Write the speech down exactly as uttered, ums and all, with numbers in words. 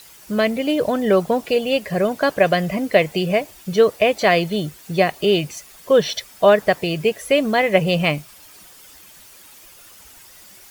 मंडली उन लोगों के लिए घरों का प्रबंधन करती है जो एच आई वी या एड्स, कुष्ठ और तपेदिक से मर रहे हैं।